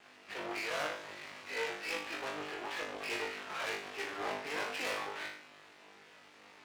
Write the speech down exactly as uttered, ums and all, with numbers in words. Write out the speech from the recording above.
seguridad eh, siempre y cuando se usen mujeres que no tienen riesgos.